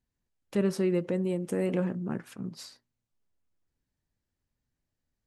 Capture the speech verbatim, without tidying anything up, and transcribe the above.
pero soy dependiente de los smartphones.